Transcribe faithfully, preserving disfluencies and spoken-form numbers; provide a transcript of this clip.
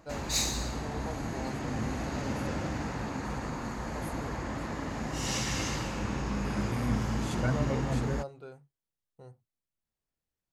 Ben ışınlandı. Hı.